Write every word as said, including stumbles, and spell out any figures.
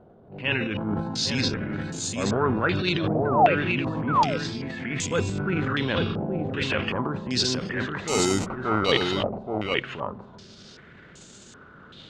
Canada seasons are more likely to more likely to species. But please remember, the September season is closed for white fronts.